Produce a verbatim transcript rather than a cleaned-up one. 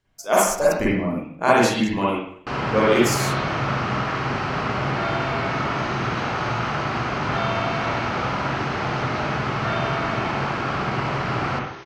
That's that's big money. That is huge money. But it's